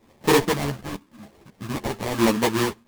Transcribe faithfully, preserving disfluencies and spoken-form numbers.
तो उसके बाद लगभग